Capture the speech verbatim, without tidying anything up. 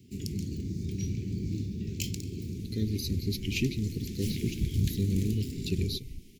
Как исключительно краткосрочных национальных интересов.